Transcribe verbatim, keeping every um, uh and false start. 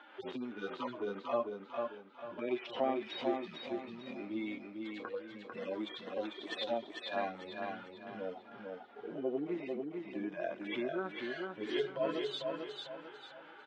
do that here.